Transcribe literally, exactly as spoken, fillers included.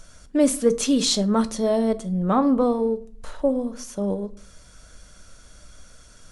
Miss Letitia muttered and mumbled, poor soul.